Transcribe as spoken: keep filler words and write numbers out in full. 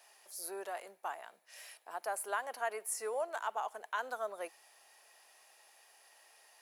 Söder in Bayern. Da hat das lange Tradition, aber auch in anderen Regionen.